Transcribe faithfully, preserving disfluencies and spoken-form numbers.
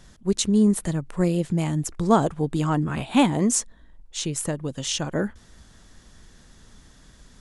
which means that a brave man's blood will be on my hands," she said with a shudder.